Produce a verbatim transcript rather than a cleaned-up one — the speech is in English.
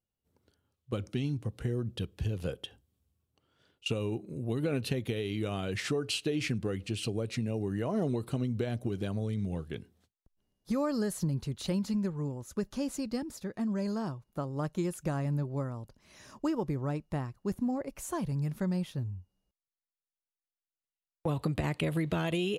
but being prepared to pivot. So we're going to take a uh, short station break just to let you know where you are, and we're coming back with Emily Morgan. You're listening to Changing the Rules with Casey Dempster and Ray Lowe, the luckiest guy in the world. We will be right back with more exciting information. Welcome back, everybody.